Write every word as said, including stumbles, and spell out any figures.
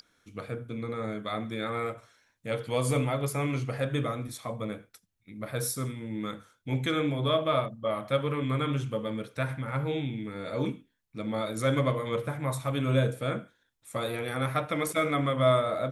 مش بحب ان انا يبقى عندي انا، يعني كنت بهزر معاك بس انا مش بحب يبقى عندي صحاب بنات. بحس م- ممكن الموضوع ب- بعتبره ان انا مش ببقى مرتاح معاهم قوي، لما زي ما ببقى مرتاح مع اصحابي الولاد، فاهم؟ فيعني انا حتى مثلا لما